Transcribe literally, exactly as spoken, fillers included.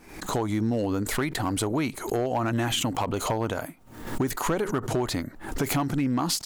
call you more than three times a week or on a national public holiday. With credit reporting, the company must